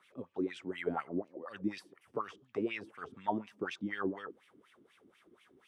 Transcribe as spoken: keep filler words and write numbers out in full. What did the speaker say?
please, where you at? Are these first days, first month, first year? Where